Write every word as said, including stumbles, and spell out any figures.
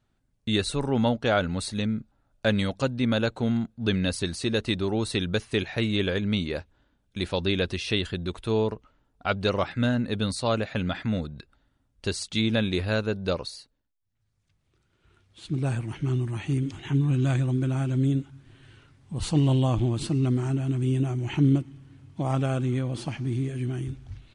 يسر موقع المسلم أن يقدم لكم ضمن سلسلة دروس البث الحي العلمية لفضيلة الشيخ الدكتور عبد الرحمن بن صالح المحمود تسجيلا لهذا الدرس. بسم الله الرحمن الرحيم. الحمد لله رب العالمين، وصلى الله وسلم على نبينا محمد وعلى آله وصحبه أجمعين.